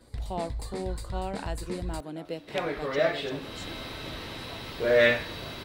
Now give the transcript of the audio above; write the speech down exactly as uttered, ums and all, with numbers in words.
پارکور کار از روی موانع بپره.